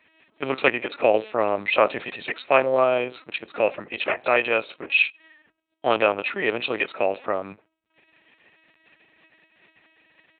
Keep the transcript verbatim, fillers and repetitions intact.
it looks like it gets called from S H A two fifty-six finalize, which gets called from H V A C digest, which on down the tree eventually gets called from